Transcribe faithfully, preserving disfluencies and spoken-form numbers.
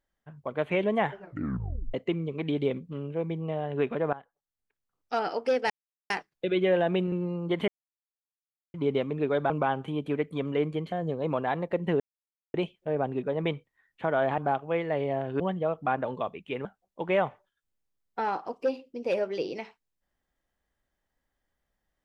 quán cà phê luôn nha, để tìm những cái địa điểm ừ, rồi mình ờ, gửi qua cho bạn. Ờ, ok bạn. Thế bây giờ là mình danh sách địa điểm mình gửi qua bạn, bạn thì chịu trách nhiệm lên trên những cái món ăn cần thử đi, rồi bạn gửi qua cho mình, sau đó bàn bạc với lại ờ, hướng dẫn cho các bạn đóng góp ý kiến, ok không? Ờ, ok, mình thấy hợp lý nè.